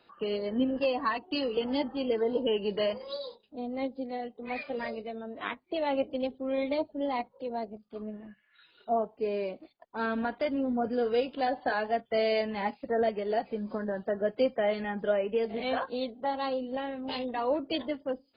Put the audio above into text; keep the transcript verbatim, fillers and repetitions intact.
ನಿಮ್ಗೆ active energy level ಹೇಗಿದೆ? Energy level ತುಂಬಾ ಚೆನ್ನಾಗಿದೆ ma'am. Active ಆಗಿರ್ತೀನಿ, full day full active ಆಗಿರ್ತೀನಿ ma'am. Okay. ಮತ್ತೆ ನೀವು ಮೊದಲು ವೆಯ್ಟ್ ಲಾಸ್ ಆಗತ್ತೆ ನ್ಯಾಚುರಲ್ ಆಗಿ ಎಲ್ಲ ತಿನ್ಕೊಂಡು ಅಂತ ಗೊತ್ತಿತ್ತಾ? ಏನಾದ್ರು ಐಡಿಯಾಸ್? ಈ ತರ ಇಲ್ಲ ಮ್ಯಾಮ್, ಡೌಟ್ ಇದ್ದು ಫಸ್ಟ್